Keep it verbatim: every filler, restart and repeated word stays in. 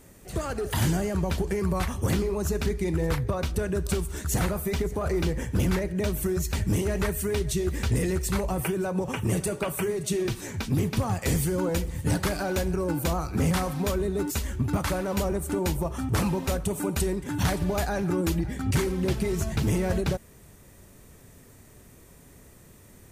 Anayamba kuimba when me was a picking it, but to the tooth, sanga fiki pa in it, me make them freeze, me a the fridge, lyrics more available, network a fridge, me pa everywhere, like a Island Rover, me have more lyrics, back and I'm left over, Bamboo Kato Fontaine, Hype Boy Android, give the keys, me a the